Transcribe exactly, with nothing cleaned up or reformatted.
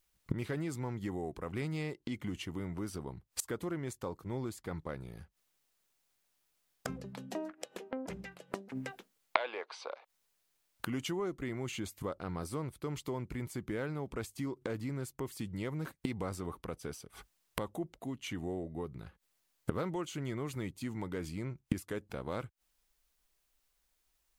механизмом его управления и ключевым вызовом, с которыми столкнулась компания. Alexa. Ключевое преимущество Amazon в том, что он принципиально упростил один из повседневных и базовых процессов — покупку чего угодно. Вам больше не нужно идти в магазин, искать товар,